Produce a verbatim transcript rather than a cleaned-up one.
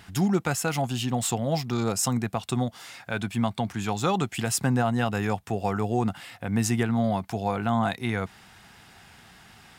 D'où le passage en vigilance orange de cinq départements depuis maintenant plusieurs heures, depuis la semaine dernière d'ailleurs pour le Rhône, mais également pour l'Ain et